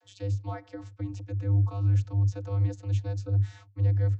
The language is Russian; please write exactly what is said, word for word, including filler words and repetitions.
Часть маркеров, в принципе, ты указываешь, что вот с этого места начинается у меня граф